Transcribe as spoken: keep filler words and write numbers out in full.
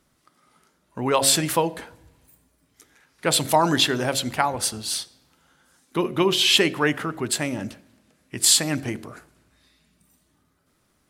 Are we all city folk? We've got some farmers here that have some calluses. Go, go shake Ray Kirkwood's hand. It's sandpaper.